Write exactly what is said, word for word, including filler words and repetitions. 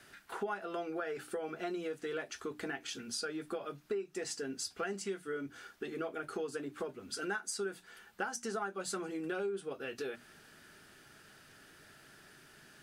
quite a long way from any of the electrical connections. So you've got a big distance, plenty of room that you're not going to cause any problems. And that's sort of, that's designed by someone who knows what they're doing.